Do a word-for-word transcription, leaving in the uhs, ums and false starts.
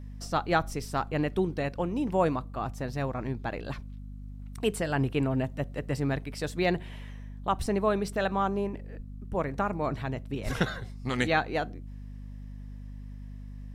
jatsissa, ja ne tunteet on niin voimakkaat sen seuran ympärillä. Itsellänikin on, että, että, että esimerkiksi jos vien lapseni voimistelemaan, niin Porin Tarmo on hänet vien. No niin. Ja, ja